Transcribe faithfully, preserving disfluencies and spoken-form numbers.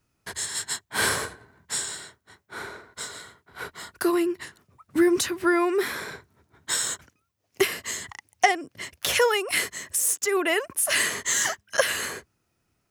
going room to room and killing students.